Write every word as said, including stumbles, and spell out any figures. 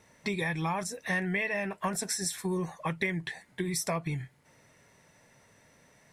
Politic at large and made an unsuccessful attempt to stop him.